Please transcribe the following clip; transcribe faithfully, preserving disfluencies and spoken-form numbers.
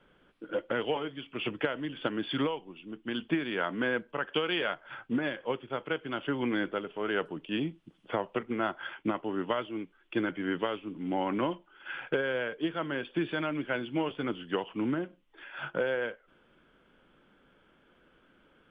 Εγώ ο ίδιος προσωπικά μίλησα με συλλόγους, με επιμελητήρια, με πρακτορία, με ότι θα πρέπει να φύγουν τα λεωφορεία από εκεί, θα πρέπει να, να αποβιβάζουν και να επιβιβάζουν μόνο. Ε, είχαμε στήσει έναν μηχανισμό ώστε να τους διώχνουμε. Ε,